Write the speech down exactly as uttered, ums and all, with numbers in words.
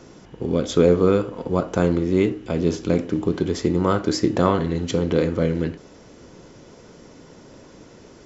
whatsoever what time is it, I just like to go to the cinema to sit down and enjoy the environment.